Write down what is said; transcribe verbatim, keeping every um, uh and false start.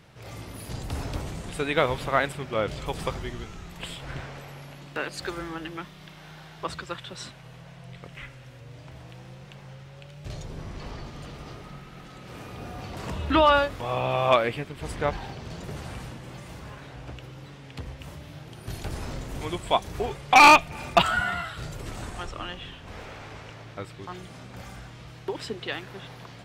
Ist das egal, Hauptsache eins null bleibt. Hauptsache wir gewinnen. Da jetzt gewinnen wir nicht mehr. Was gesagt hast. Quatsch. LOL! Boah, ich hätte ihn fast gehabt. Und du fahr. Oh! Ah! Ich weiß auch nicht. Alles gut. Mann. Doof sind die eigentlich.